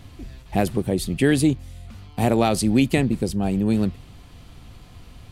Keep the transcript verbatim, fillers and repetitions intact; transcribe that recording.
Hasbrook Heights, New Jersey. I had a lousy weekend because my New England